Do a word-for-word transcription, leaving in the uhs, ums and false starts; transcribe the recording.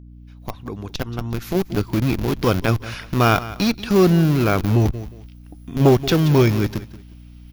khoảng độ một trăm năm mươi phút được khuyến nghị mỗi tuần đâu, mà ít hơn là một một trong mười người thực